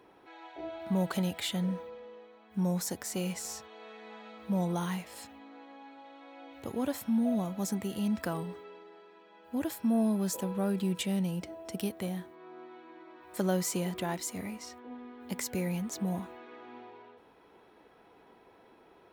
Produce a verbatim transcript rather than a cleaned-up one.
more connection, more success, more life. But what if more wasn't the end goal? What if more was the road you journeyed to get there? Velocia Drive Series. Experience more.